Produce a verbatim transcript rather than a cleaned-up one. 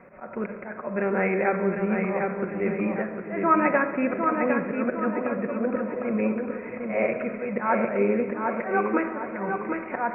Fatores que a cobrança ele é abusiva, ele é abusiva devida, seja uma negativa, uma negativa do procedimento é, que foi dado a ele, é documentação, documentação.